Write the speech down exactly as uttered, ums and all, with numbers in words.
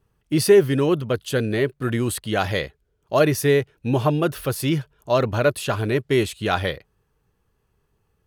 اسے ونود بچن نے پروڈیوس کیا ہے اور اسے محمد فصیح اور بھرت شاہ نے پیش کیا ہے۔